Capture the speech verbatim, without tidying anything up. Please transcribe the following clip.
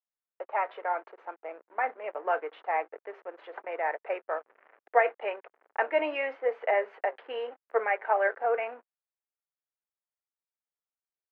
attach it onto something. Reminds me of a luggage tag, but this one's just made out of paper. Bright pink. I'm going to use this as a key for my color coding.